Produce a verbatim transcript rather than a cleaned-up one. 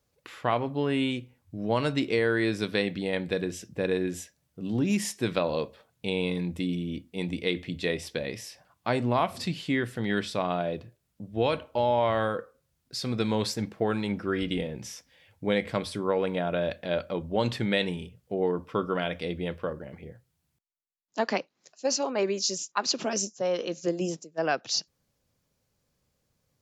probably one of the areas of A B M that is that is least developed in the in the A P J space. I'd love to hear from your side, what are some of the most important ingredients when it comes to rolling out a, a, a one-to-many or programmatic A B M program here? Okay. First of all, maybe it's just, I'm surprised to say it's the least developed.